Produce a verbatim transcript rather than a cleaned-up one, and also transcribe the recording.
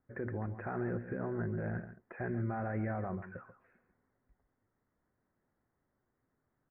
one Tamil film and uh, ten Malayalam films.